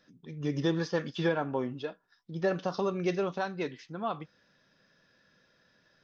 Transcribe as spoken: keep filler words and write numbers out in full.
Gidebilirsem iki dönem boyunca. Giderim takılırım gelirim falan diye düşündüm ama